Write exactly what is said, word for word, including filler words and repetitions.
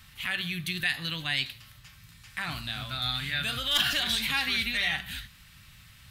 how do you do that little, like, I don't know. Uh, yeah, the, the little, like, how do you do that?